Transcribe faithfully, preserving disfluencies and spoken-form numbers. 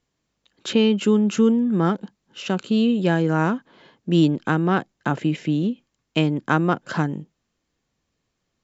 Chay Jung Jun Mark Shaikh Yahya Bin Ahmed Afifi and Ahmad Khan